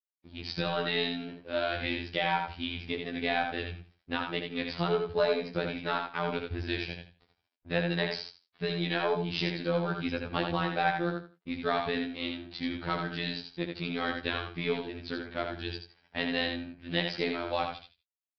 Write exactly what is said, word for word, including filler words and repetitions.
He's filling in uh, his gap. He's getting in the gap and not making a ton of plays, but he's not out of position. Then the next thing you know, he shifts it over. He's at the Mike linebacker. He's dropping into coverages, fifteen yards downfield in certain coverages. And then the next game I watched,